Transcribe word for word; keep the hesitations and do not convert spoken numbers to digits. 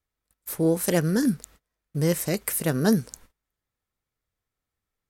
Få fremmen, med fikk fremmen.